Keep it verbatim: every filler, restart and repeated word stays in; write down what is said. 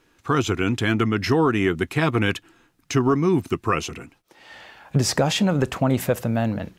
President and a majority of the cabinet to remove the president. A discussion of the twenty-fifth Amendment